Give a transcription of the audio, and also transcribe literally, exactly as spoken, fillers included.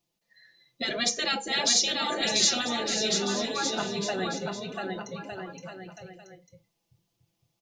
Erbesteratzea zigor edo isolamendu neurri moduan aplika daiteke.